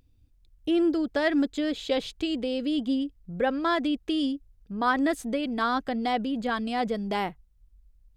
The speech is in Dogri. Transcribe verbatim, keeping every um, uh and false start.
हिंदू धर्म च षठी देवी गी ब्रह्मा दी धीऽ, मानस दे नांऽ कन्नै बी जानेआ जंदा ऐ।